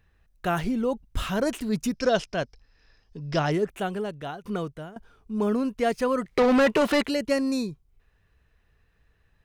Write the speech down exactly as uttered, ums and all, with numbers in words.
काही लोक फारच विचित्र असतात. गायक चांगला गात नव्हता म्हणून त्याच्यावर टोमॅटो फेकले त्यांनी.